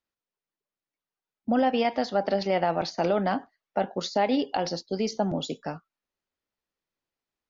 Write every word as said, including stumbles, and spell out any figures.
Molt aviat es va traslladar a Barcelona per cursar-hi els estudis de música.